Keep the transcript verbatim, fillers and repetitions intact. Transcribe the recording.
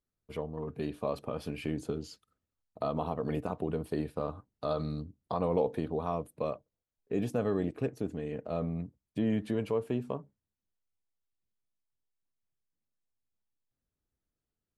genre would be first person shooters. Um, I haven't really dabbled in FIFA. Um, I know a lot of people have, but it just never really clicked with me. Um, do you do you enjoy FIFA?